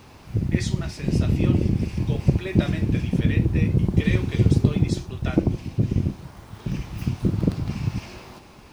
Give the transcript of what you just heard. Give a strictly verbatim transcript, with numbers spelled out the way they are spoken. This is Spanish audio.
Es una sensación completamente diferente y creo que lo estoy disfrutando.